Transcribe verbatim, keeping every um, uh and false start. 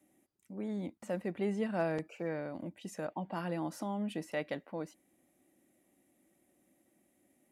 Oui, ça me fait plaisir euh, qu'on puisse en parler ensemble. Je sais à quel point aussi